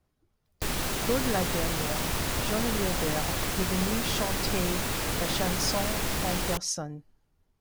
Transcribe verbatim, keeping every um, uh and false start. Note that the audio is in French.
Pour la dernière, Jean Liébert est venu chanter la chanson en personne.